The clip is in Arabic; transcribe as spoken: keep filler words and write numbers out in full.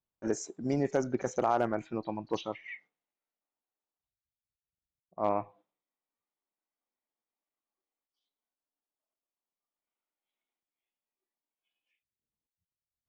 لسه مين اللي فاز بكأس العالم ألفين وتمنتاشر؟ اه.